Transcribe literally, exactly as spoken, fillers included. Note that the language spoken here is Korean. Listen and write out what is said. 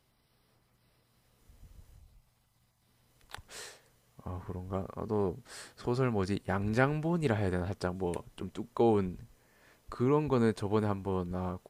아, 그런가? 나도 소설 뭐지? 양장본이라 해야 되나? 살짝 뭐 좀 두꺼운 그런 거는 저번에 한번 나